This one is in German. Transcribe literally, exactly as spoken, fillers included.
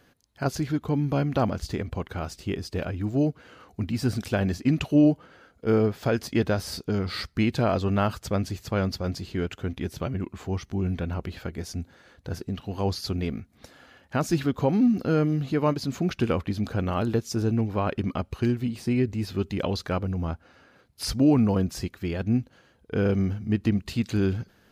Herzlich willkommen beim Damals T M Podcast. Hier ist der Ajuvo und dies ist ein kleines Intro. Äh, falls ihr das äh, später, also nach zweitausendzweiundzwanzig hört, könnt ihr zwei Minuten vorspulen. Dann habe ich vergessen, das Intro rauszunehmen. Herzlich willkommen. Ähm, hier war ein bisschen Funkstille auf diesem Kanal. Letzte Sendung war im April, wie ich sehe. Dies wird die Ausgabe Nummer zweiundneunzig werden, ähm, mit dem Titel